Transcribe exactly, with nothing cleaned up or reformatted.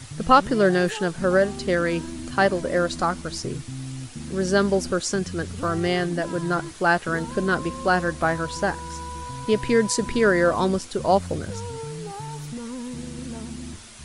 The popular notion of hereditary titled aristocracy resembles her sentiment for a man that would not flatter and could not be flattered by her sex. He appeared superior almost to awfulness.